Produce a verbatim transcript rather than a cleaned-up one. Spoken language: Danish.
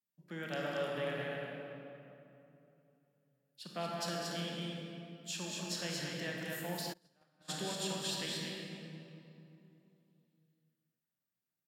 bøger, der allerede ligger der. Så bare betales en, to og tre, der kan fortsætte en stor tung sten.